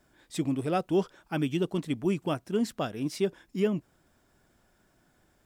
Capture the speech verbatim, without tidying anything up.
Segundo o relator, a medida contribui com a transparência e amplia